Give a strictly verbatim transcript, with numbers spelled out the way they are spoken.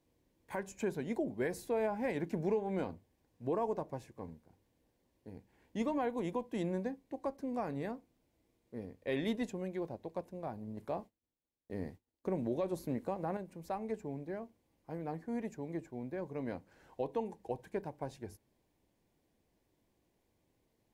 발주처에서 이거 왜 써야 해? 이렇게 물어보면 뭐라고 답하실 겁니까? 예. 이거 말고 이것도 있는데 똑같은 거 아니야? 예. 엘이디 조명기구 다 똑같은 거 아닙니까? 예. 그럼 뭐가 좋습니까? 나는 좀 싼 게 좋은데요? 아니면 난 효율이 좋은 게 좋은데요? 그러면 어떤, 어떻게 답하시겠어요?